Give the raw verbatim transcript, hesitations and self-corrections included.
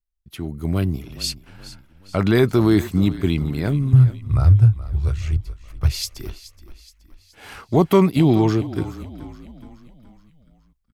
эти угомонились. А для этого их непременно надо уложить в постель. Вот он и уложит их.